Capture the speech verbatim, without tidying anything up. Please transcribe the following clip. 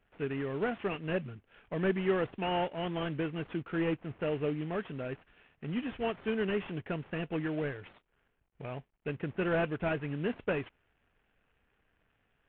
City or a restaurant in Edmond, or maybe you're a small online business who creates and sells O U merchandise, and you just want Sooner Nation to come sample your wares. Well, then consider advertising in this space.